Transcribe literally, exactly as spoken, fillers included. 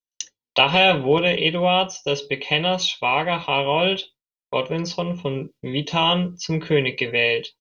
Daher wurde Eduards des Bekenners Schwager Harold Godwinson von Withan zum König gewählt.